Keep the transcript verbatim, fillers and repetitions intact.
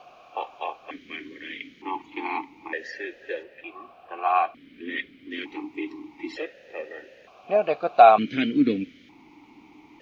ออกออกไปบ่ได้นอกจากไปซื้อเครื่องกินตลาดและแนวจำเป็นพิเศษเท่านั้นแล้วใดก็ตามท่านอุดม